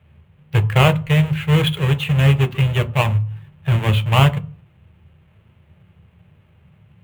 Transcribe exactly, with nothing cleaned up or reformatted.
The card game first originated in Japan and was marketed